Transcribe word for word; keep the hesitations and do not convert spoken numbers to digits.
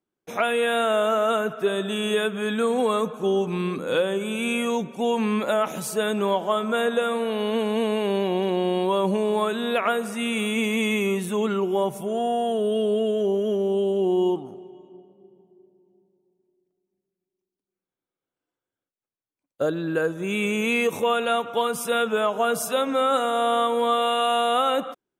الحياة ليبلوكم أيكم أحسن عملا وهو العزيز الغفور. الذي خلق سبع سماوات